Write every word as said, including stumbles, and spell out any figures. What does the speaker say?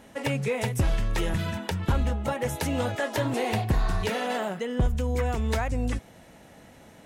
The greater, yeah. I'm the baddest thing out of Jamaica, yeah. They love the way I'm riding the